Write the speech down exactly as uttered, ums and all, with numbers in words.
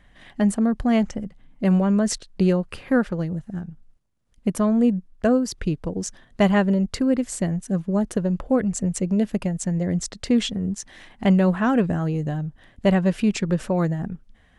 and some are planted, and one must deal carefully with them. It's only those peoples that have an intuitive sense of what's of importance and significance in their institutions and know how to value them that have a future before them.